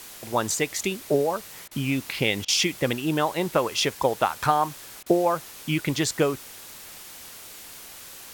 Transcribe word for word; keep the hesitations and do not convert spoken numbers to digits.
one sixty, or you can shoot them an email, info at schiffgold dot com, or you can just go